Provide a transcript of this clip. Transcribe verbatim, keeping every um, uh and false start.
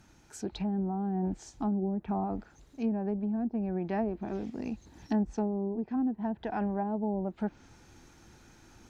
So ten lions on Warthog. You know, they'd be hunting every day probably. And so we kind of have to unravel the